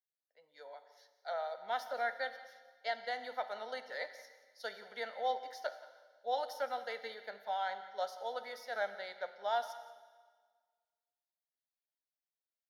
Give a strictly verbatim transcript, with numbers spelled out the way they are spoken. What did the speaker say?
in your uh, master record, and then you have analytics. So you bring all extra, all external data you can find, plus all of your C R M data, plus